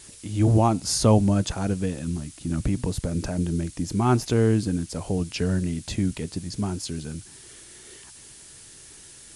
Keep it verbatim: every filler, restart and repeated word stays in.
you want so much out of it, and like, you know, people spend time to make these monsters, and it's a whole journey to get to these monsters. And